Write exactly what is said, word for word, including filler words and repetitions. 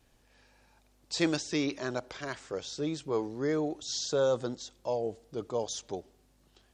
Timothy and Epaphras, these were real servants of the gospel.